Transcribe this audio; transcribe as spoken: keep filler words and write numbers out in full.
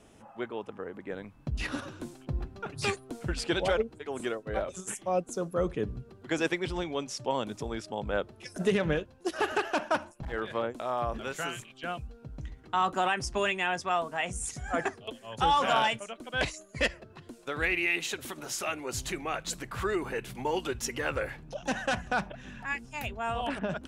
wiggle at the very beginning. We're just gonna try Why to wiggle and get our way out. Why is the spawn so broken? Because I think there's only one spawn. It's only a small map. God damn it! Terrifying. Oh, this is jump. Oh god, I'm spawning now as well, guys. oh, oh guys. The radiation from the sun was too much. The crew had molded together. Okay, well,